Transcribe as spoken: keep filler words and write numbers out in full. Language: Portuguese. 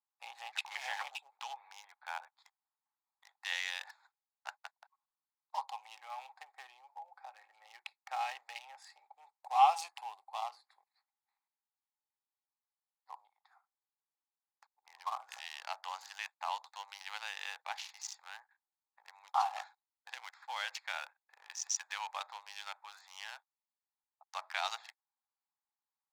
Tem gente com germe de tomilho, cara. Que ideia. Pô, tomilho é um temperinho bom, cara. Ele meio que cai bem assim com quase tudo, quase tudo. Tomilho. Tomilho, mas a dose letal do tomilho ela é baixíssima, né? Ele é muito, ah, é? Ele é muito forte, cara. Se você derrubar tomilho na cozinha, a tua casa fica